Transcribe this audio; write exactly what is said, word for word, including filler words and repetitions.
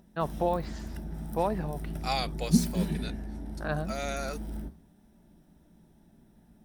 Não, pós. Pós-rock. Ah, pós-rock, né? Aham. Uh,